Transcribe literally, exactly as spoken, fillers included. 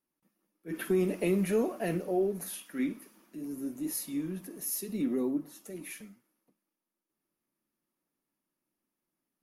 Between Angel and Old Street is the disused City Road station.